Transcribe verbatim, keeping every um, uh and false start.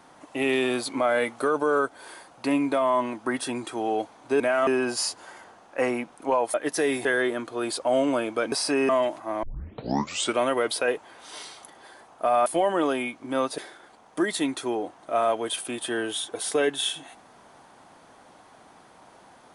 is my Gerber Ding Dong breaching tool. This now is a, well, it's a military and police only, but this is uh, listed on their website. Uh, formerly military breaching tool, uh, which features a sledge